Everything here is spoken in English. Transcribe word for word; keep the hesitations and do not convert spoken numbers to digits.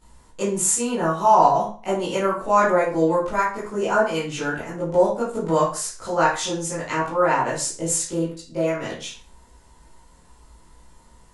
Encina Hall and the Inner Quadrangle were practically uninjured, and the bulk of the books, collections, and apparatus escaped damage.